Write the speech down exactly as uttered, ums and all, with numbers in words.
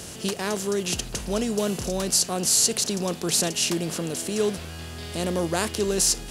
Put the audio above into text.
he averaged twenty-one points on sixty-one percent shooting from the field and a miraculous